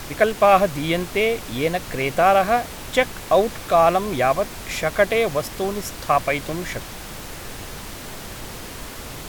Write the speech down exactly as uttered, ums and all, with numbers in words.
विकल्पाः दीयन्ते येन क्रेतारः चेक् औट् कालं यावत् शकटे वस्तूनि स्थापयितुं शक्नुयुः।